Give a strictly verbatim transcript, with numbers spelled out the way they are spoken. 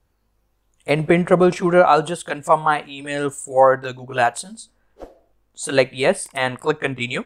In Pin Troubleshooter, I'll just confirm my email for the Google AdSense. Select yes and click continue.